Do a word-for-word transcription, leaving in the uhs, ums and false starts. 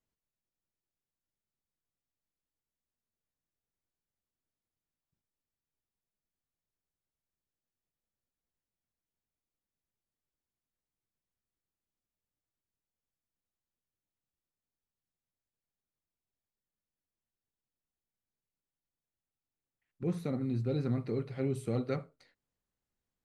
بص انا بالنسبه لي زي ما انت قلت، حلو السؤال ده.